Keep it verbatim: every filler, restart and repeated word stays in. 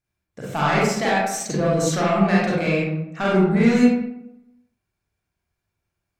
The five steps to build a strong mental game, how to really